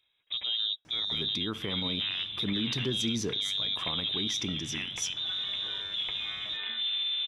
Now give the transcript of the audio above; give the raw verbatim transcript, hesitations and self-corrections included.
of the deer family can lead to diseases like chronic wasting disease.